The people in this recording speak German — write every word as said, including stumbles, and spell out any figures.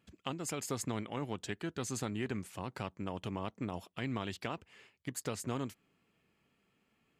Anders als das neun Euro Ticket, das es an jedem Fahrkartenautomaten auch einmalig gab, gibt's das neunundvierzig